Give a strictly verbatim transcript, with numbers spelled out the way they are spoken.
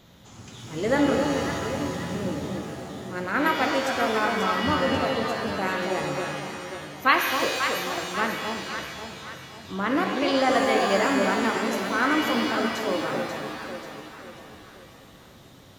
తల్లిదండ్రులు మా నాన్న పట్టించుకోవాలా, మా అమ్మ కూడా పట్టించుకుంటాను. ఫస్ట్ వన్ మన పిల్లల దగ్గర మనం స్థానం సంపాదించుకోవాలి.